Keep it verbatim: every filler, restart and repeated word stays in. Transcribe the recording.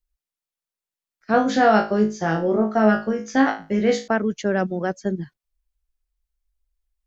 Kausa bakoitza, borroka bakoitza, bere esparrutxora mugatzen da.